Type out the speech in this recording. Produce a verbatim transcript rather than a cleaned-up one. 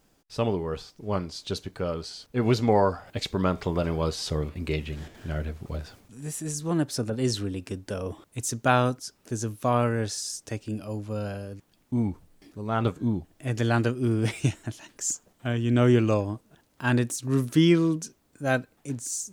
Some of the worst ones, just because it was more experimental than it was sort of engaging narrative-wise. This is one episode that is really good, though. It's about, there's a virus taking over... Ooh, the land of Ooh. Uh, the land of Ooh, yeah, thanks. Uh, you know your law. And it's revealed that it's